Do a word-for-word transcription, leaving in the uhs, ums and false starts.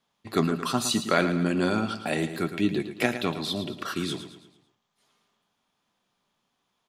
comme le principal meneur a écopé de quatorze ans de prison.